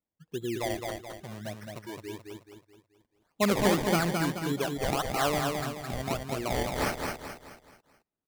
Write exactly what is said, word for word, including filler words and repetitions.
to do that in the next couple of weeks. I want to say thank you to the Alan and Michael